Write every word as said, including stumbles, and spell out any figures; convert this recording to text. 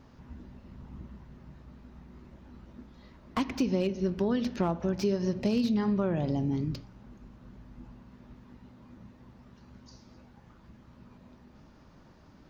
Activate the bold property of the page number element.